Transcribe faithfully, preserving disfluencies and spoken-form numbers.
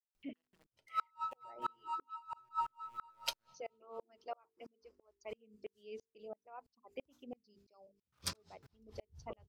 चलो मतलब आपने मुझे बहुत सारी हिंट दी है इसके लिए, मतलब आप चाहते थे कि मैं जीत जाऊँ। कोई बात नहीं, मुझे अच्छा लगा।